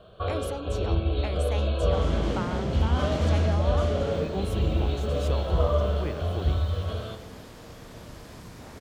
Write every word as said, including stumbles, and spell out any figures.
二三九二三九八八，加油！本公司以广告效果中。